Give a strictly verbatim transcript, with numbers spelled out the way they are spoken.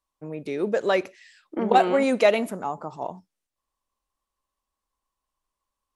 we do, but like, mm-hmm. what were you getting from alcohol?